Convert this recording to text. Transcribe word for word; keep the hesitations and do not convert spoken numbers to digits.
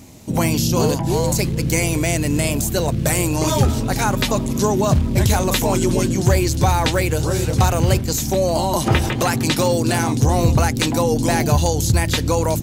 Wayne Shorter, take the game and the name, still a bang on you. Like how the fuck you grow up in California when you raised by a Raider, by the Lakers form, uh, black and gold. Now I'm grown, black and gold, bag a hole, snatch a gold off